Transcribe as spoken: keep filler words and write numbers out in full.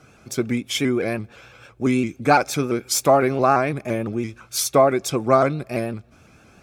to beat you. And we got to the starting line and we started to run, and